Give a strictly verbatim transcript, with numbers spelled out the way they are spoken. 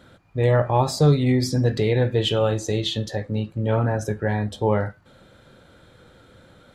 They are also used in the data visualization technique known as the grand tour.